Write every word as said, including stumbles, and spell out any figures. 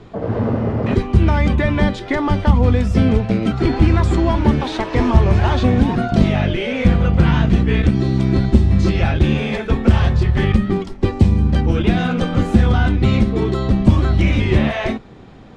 Na internet quer marcar rolezinho, empina sua moto, achar que é malandragem. Dia lindo pra viver, dia lindo pra te ver, olhando pro seu amigo, porque é